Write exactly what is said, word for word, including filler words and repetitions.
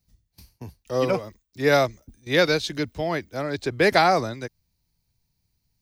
Oh, you know? yeah. Yeah, that's a good point. I don't, it's a big island.